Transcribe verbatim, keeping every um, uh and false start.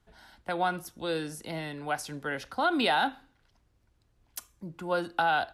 that once was in Western British Columbia was uh,